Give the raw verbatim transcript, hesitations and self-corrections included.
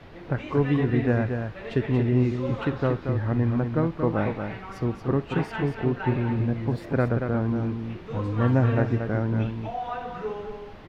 Takoví lidé, včetně jejich učitelky Hany Metelkové, jsou pro českou kulturu nepostradatelní a nenahraditelní.